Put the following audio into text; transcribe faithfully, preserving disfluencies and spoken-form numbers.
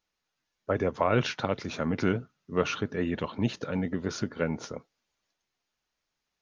Bei der Wahl staatlicher Mittel überschritt er jedoch nicht eine gewisse Grenze.